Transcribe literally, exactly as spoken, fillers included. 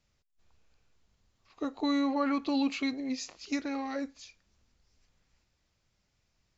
в какую валюту лучше инвестировать